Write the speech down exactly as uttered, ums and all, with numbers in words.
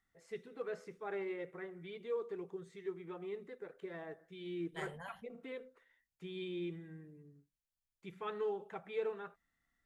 Se tu dovessi fare Prime Video, te lo consiglio vivamente perché ti Bella? praticamente ti, mh, ti fanno capire una